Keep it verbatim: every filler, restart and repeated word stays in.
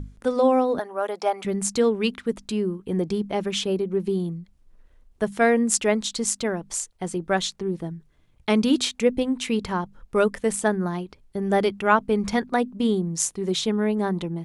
The laurel and rhododendron still reeked with dew in the deep ever-shaded ravine. The ferns drenched his stirrups as he brushed through them, and each dripping treetop broke the sunlight and let it drop in tent-like beams through the shimmering undermist.